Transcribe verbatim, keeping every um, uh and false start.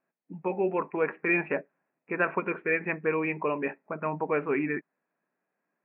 un poco por tu experiencia. ¿Qué tal fue tu experiencia en Perú y en Colombia? Cuéntame un poco de eso y de...